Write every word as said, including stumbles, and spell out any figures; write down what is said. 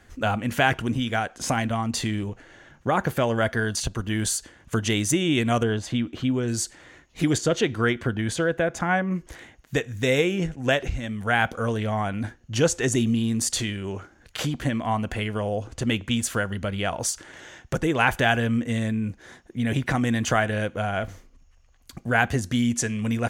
Um, in fact, when he got signed on to Rockefeller Records to produce for Jay-Z and others, he he was he was such a great producer at that time that they let him rap early on just as a means to keep him on the payroll to make beats for everybody else. But they laughed at him in, you know, he'd come in and try to uh, rap his beats. And when he left